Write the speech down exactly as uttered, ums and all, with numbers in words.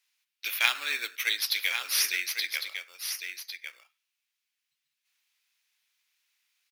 The family that prays together stays together. Stays together.